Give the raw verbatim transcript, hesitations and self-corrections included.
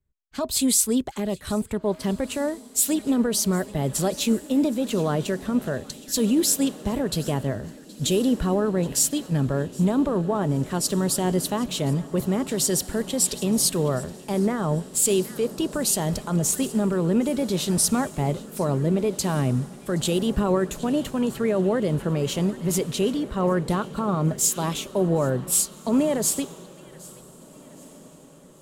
Helps you sleep at a comfortable temperature? Sleep Number smart beds let you individualize your comfort, so you sleep better together. J D Power ranks Sleep Number number one in customer satisfaction with mattresses purchased in-store. And now, save fifty percent on the Sleep Number Limited Edition smart bed for a limited time. For J D Power twenty twenty-three award information, visit j d power dot com slash awards. Only at a Sleep